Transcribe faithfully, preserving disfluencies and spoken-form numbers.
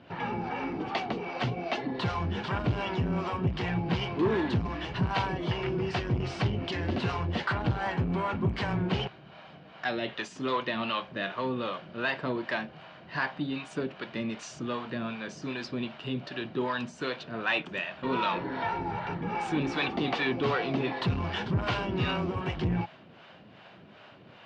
Don't run, you'll only get weaker. Don't hide, you easily seek it. Don't cry, the board will come meet. I like the slow down of that. Hold up. I like how it got happy and such, but then it slowed down as soon as when it came to the door and such. I like that. Hold on. As soon as when it came to the door and then don't run, you'll only get